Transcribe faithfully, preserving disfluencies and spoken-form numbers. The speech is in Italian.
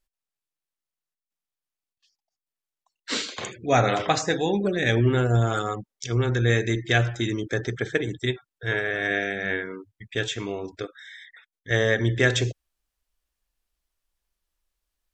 Guarda, la pasta e vongole è una, è una delle- dei piatti, dei miei piatti preferiti, eh, mi piace molto. Eh, mi piace